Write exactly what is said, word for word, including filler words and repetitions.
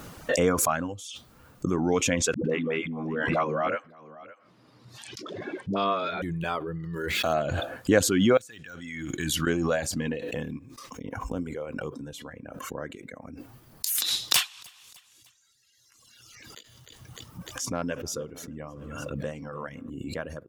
A O finals, the rule change that they made when we were in Colorado? Uh, I do not remember. Uh, yeah, so U S A W is really last minute, and you know, let me go ahead and open this right now before I get going. It's not an episode of you know, a banger, right? You got to have